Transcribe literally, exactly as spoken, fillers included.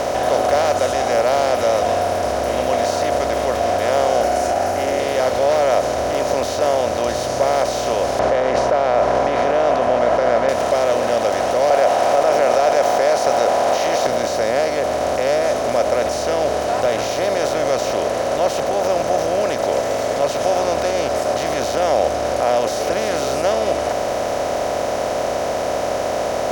tocada, liderada no município de Porto União, e agora, em função do espaço, é, está migrando momentaneamente para a União da Vitória, mas na verdade a festa do Xiste do Icenhegue é uma tradição das Gêmeas do Iguaçu. Nosso povo é um povo único, nosso povo não tem divisão, ah, os trios não